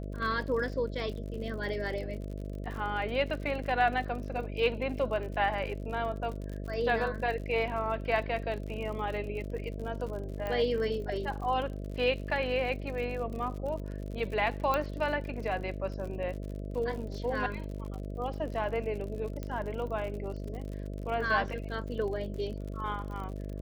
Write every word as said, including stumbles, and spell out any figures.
हाँ, थोड़ा सोचा है किसी ने हमारे बारे में। हाँ, ये तो फील कराना कम से कम एक दिन तो बनता है, इतना मतलब वही ना, स्ट्रगल करके। हाँ, क्या क्या करती है हमारे लिए, तो इतना तो बनता है। वही वही वही अच्छा, और केक का ये है कि मेरी मम्मा को ये ब्लैक फॉरेस्ट वाला केक ज्यादा पसंद है, तो वो अच्छा, मैं हाँ, थोड़ा सा ज्यादा ले लूंगी क्योंकि सारे लोग आएंगे उसमें, थोड़ा हाँ, ज्यादा सब ले। काफी लोग आएंगे। हाँ हाँ,